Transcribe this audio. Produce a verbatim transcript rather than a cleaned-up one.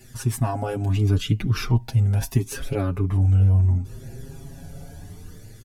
Asi s náma je možný začít už od investic v řádu dvou milionů.